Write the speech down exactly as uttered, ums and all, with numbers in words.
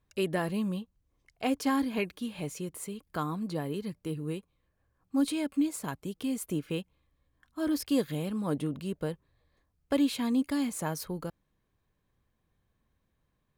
ادارے میں H R head کی حیثیت سے کام جاری رکھتے ہوئے مجھے اپنے ساتھی کے استعفے اور اس کی غیر موجودگی پر پریشانی کا احساس ہوگا۔